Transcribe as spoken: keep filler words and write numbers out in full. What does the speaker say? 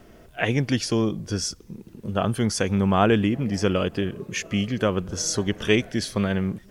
eigentlich so das unter Anführungszeichen normale Leben dieser Leute spiegelt, aber das so geprägt ist von einem